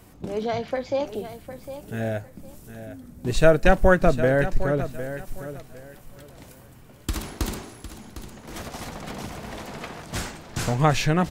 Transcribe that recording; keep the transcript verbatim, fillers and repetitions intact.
Eu já reforcei aqui. Já reforcei aqui. É. é. Deixaram até a porta aberta, até a porta aberta, cara. Estão rachando a